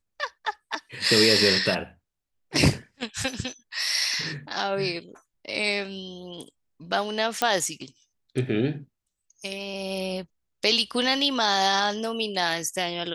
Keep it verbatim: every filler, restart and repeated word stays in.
Te voy a acertar. A ver, em, va una fácil. Ujú. Eh, película animada nominada este año al